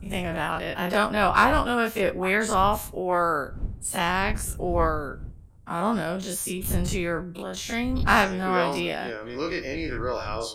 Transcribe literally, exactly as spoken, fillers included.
anything about it. I don't know. I don't know if it wears off or sags or, I don't know, just seeps into your bloodstream. I have no idea. Yeah, I mean, look at any of the Real Housewives.